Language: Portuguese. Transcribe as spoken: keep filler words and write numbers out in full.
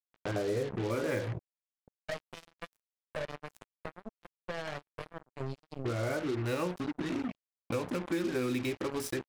Ah, é? Bora? Claro, não, tudo bem. Não, tranquilo, eu liguei pra você